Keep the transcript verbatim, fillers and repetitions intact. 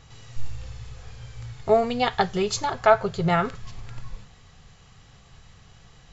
У меня отлично, как у тебя?